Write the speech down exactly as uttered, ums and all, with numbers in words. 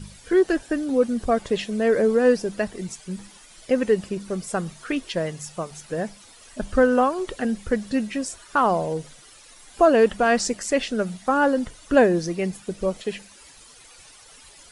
Through the thin wooden partition there arose at that instant, evidently from some creature ensconced there, a prolonged and prodigious howl, followed by a succession of violent blows against the partition.